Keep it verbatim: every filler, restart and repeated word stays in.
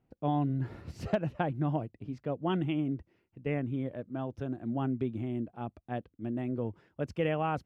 on Saturday night. He's got one hand down here at Melton and one big hand up at Menangle. Let's get our last